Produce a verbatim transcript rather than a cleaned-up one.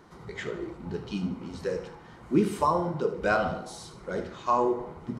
actually, in the team, is that we found the balance, right? How